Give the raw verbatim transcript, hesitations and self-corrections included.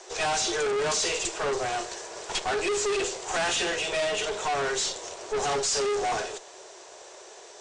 Passenger rail safety program, our new fleet of crash energy management cars will help save lives.